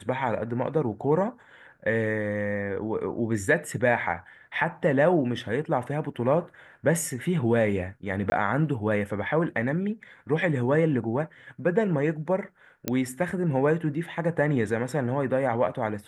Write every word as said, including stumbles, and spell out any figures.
سباحة على قد ما اقدر، وكورة. آه، و- وبالذات سباحة، حتى لو مش هيطلع فيها بطولات، بس في هواية يعني، بقى عنده هواية، فبحاول انمي روح الهواية اللي جواه، بدل ما يكبر ويستخدم هوايته دي في حاجة تانية، زي مثلا ان هو يضيع وقته على